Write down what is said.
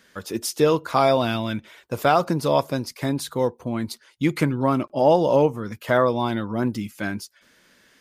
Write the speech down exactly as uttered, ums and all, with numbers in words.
It's still Kyle Allen. The Falcons offense can score points. You can run all over the Carolina run defense.